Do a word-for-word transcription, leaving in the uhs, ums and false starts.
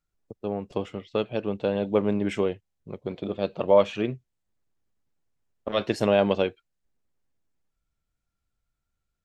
تمنتاشر. طيب حلو، انت يعني اكبر مني بشويه. انا كنت دفعه اربعة وعشرين. عملت إيه في ثانويه عامه طيب؟